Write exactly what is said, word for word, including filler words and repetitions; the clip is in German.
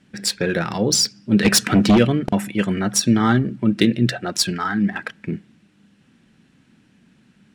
Geschäftsfelder aus und expandieren auf ihren nationalen und den internationalen Märkten.